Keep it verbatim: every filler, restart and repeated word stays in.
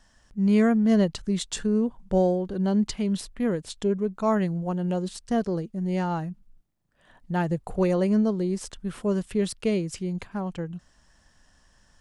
Near a minute these two bold and untamed spirits stood regarding one another steadily in the eye, neither quailing in the least before the fierce gaze he encountered.